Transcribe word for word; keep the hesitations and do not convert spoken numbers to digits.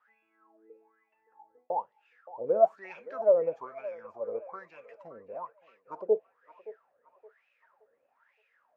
오메가삼에 함께 들어가는 조임을 이용해서 코엔자임 케틴인데요. 이것도 꼭